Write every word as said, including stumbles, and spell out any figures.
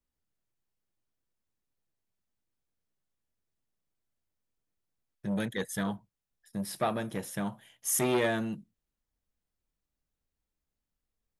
C'est une bonne question. C'est une super bonne question. C'est euh,